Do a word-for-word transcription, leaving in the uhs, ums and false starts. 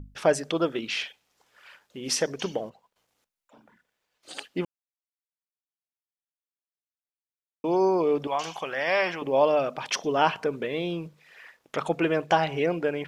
fazer toda vez. E isso é muito bom. E eu dou aula no colégio, eu dou aula particular também, para complementar a renda, né?